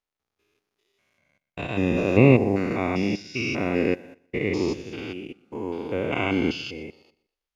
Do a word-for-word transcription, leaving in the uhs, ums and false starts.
An